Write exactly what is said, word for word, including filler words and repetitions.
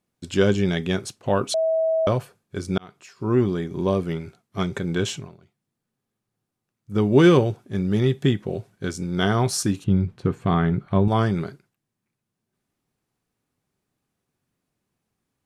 judging against parts of yourself is not truly loving unconditionally. The will in many people is now seeking to find alignment.